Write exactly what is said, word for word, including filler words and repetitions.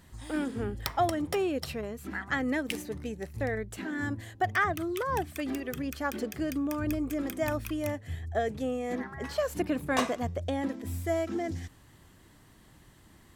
Mm-hmm. Oh, and Beatrice, I know this would be the third time, but I'd love for you to reach out to Good Morning Demodelphia again, just to confirm that at the end of the segment,